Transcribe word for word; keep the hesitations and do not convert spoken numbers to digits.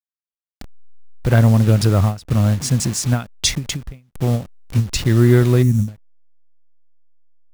but I don't want to go into the hospital. And since it's not too, too painful interiorly in the